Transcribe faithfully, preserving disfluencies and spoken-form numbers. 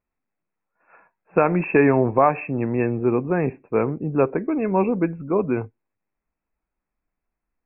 Sami sieją waśń między rodzeństwem i dlatego nie może być zgody.